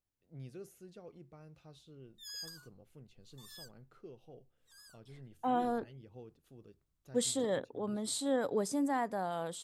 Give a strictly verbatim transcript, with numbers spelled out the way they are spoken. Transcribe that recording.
你这个私教一般他是他是怎么付你钱？是你上完课后啊、呃就是你服务呃，完以后付的，再自己再付不是，我们钱的吗？是我现在的